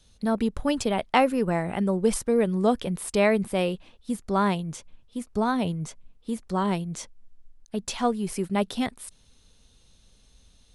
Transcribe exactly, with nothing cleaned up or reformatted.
And I'll be pointed at everywhere, and they'll whisper and look and stare and say, he's blind, he's blind, he's blind. I tell you, Suvin, I can't